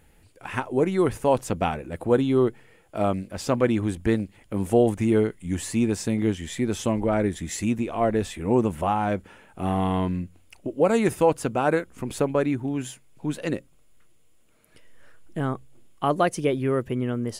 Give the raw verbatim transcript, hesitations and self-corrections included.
How, what are your thoughts about it? Like, what are your, um, as somebody who's been involved here, you see the singers, you see the songwriters, you see the artists, you know the vibe. Um, what are your thoughts about it from somebody who's who's in it? Now, I'd like to get your opinion on this